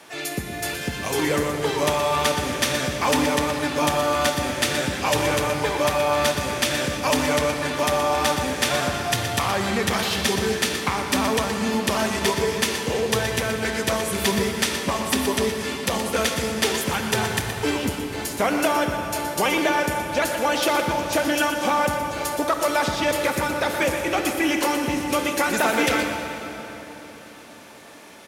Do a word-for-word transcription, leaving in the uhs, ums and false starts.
How we around the party? How we around the party? How we around the party? How we around the party? I make a shit for me. After one you buy it for me. Oh my girl, make it bounce for me, bounce for me, bounce that thing, standard, standard, wind that, just one shot, don't tell me I'm hard. Coca-Cola shape, your Santa Fe, it don't be silicone, this no be counterfeit.